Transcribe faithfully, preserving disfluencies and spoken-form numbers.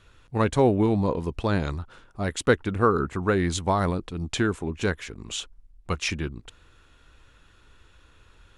When I told Wilma of the plan, I expected her to raise violent and tearful objections, but she didn't.